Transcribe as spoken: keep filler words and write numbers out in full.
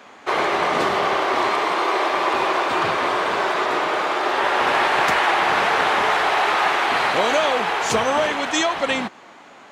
Oh no, Summer Rae with the opening.